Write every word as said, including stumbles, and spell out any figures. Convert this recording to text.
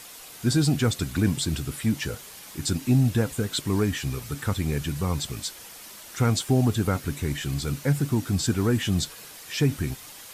This isn't just a glimpse into the future, it's an in-depth exploration of the cutting-edge advancements, transformative applications, and ethical considerations shaping